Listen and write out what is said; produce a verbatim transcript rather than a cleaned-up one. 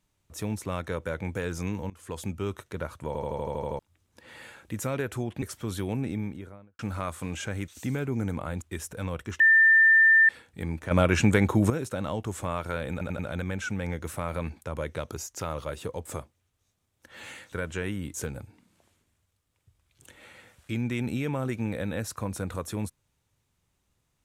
Konzentrationslager Bergen-Belsen und Flossenbürg gedacht worden. Die Zahl der toten Explosionen im iranischen Hafen Shahid. Die Meldungen im eins ist erneut gestiegen. Im kanadischen Vancouver ist ein Autofahrer in eine Menschenmenge gefahren. Dabei gab es zahlreiche Opfer. Rajai Zilnen. In den ehemaligen N S-Konzentrations